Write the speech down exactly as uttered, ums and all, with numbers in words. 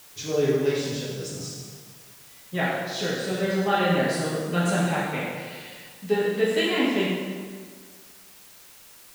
It's really a relationship business. Yeah, sure. So there's a lot in there. So let's unpack it. The, the thing I think